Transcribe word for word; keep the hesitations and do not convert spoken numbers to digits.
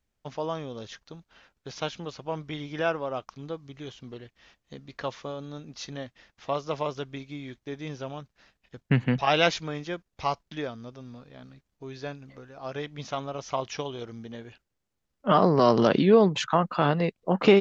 falan yola çıktım. Ve saçma sapan bilgiler var aklımda, biliyorsun böyle e, bir kafanın içine fazla fazla bilgi yüklediğin zaman e, Hı hı. paylaşmayınca patlıyor, anladın mı? Yani o yüzden böyle arayıp insanlara salça oluyorum bir nevi. Allah Allah, iyi olmuş kanka, hani okey,